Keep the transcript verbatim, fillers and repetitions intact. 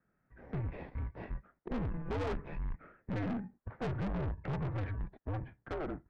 Cara,